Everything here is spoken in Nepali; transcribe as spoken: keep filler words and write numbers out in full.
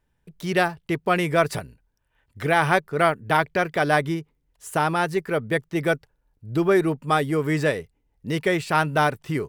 किरा टिप्पणी गर्छन्, 'ग्राहक र डाक्टरका लागि सामाजिक र व्यक्तिगत दुवै रूपमा यो विजय निकै शानदार थियो।'